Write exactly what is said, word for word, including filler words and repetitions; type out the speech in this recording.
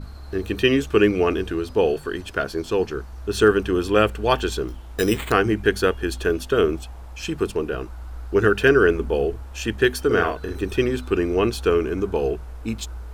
and continues putting one into his bowl for each passing soldier. The servant to his left watches him, and each time he picks up his ten stones, she puts one down. When her ten are in the bowl, she picks them out and continues putting one stone in the bowl each